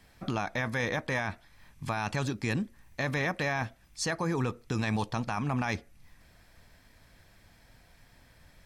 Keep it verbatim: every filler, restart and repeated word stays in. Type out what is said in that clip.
là e vê ép tê a và theo dự kiến, e vê ép tê a sẽ có hiệu lực từ ngày một tháng tám năm nay.